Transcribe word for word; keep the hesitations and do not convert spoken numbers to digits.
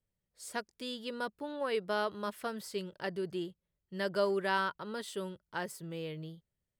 ꯁꯛꯇꯤꯒꯤ ꯃꯄꯨꯡ ꯑꯣꯏꯕ ꯃꯐꯝꯁꯤꯡ ꯑꯗꯨꯗꯤ ꯅꯥꯒꯧꯔ ꯑꯃꯁꯨꯡ ꯑꯖꯃꯦꯔꯅꯤ꯫